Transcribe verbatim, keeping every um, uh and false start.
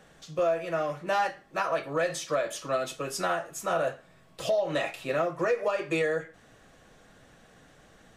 but you know, not not like Red Stripe Scrunch, but it's not it's not a tall neck, you know. Great white beer.